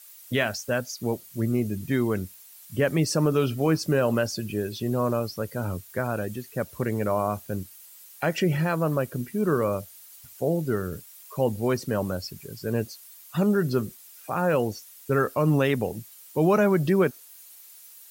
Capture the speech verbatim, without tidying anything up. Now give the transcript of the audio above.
yes, that's what we need to do. And get me some of those voicemail messages, you know? And I was like, oh God, I just kept putting it off. And I actually have on my computer a folder called voicemail messages, and it's hundreds of files that are unlabeled. But what I would do it,